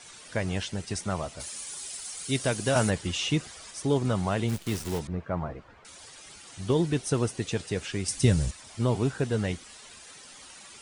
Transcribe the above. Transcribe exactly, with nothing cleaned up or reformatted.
Конечно, тесновато. И тогда она пищит, словно маленький злобный комарик. Долбится в осточертевшие стены, но выхода найти